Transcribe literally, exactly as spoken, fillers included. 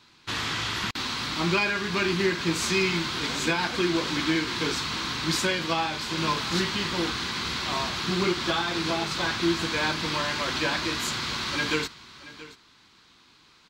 I'm glad everybody here can see exactly what we do, because we save lives. You know, three people uh, who would have died in glass factories today from wearing our jackets, and if there's